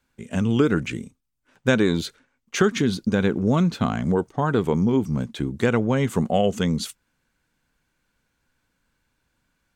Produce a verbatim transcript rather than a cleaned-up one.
and liturgy. That is, churches that at one time were part of a movement to get away from all things